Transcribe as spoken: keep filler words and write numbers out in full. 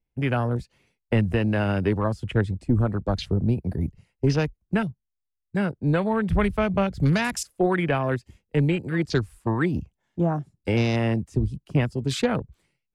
twenty dollars. And then uh, they were also charging two hundred bucks for a meet and greet. He's like, no, no, no more than twenty-five bucks, max forty dollars, and meet and greets are free. Yeah. And so he canceled the show.